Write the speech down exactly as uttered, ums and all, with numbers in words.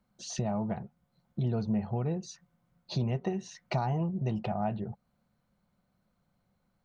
se ahogan y los mejores jinetes caen del caballo.